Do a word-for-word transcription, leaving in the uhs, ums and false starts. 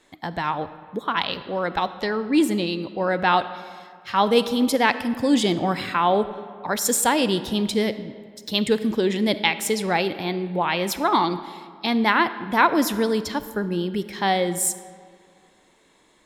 about why, or about their reasoning, or about how they came to that conclusion, or how our society came to came to a conclusion that X is right and Y is wrong. And that that was really tough for me, because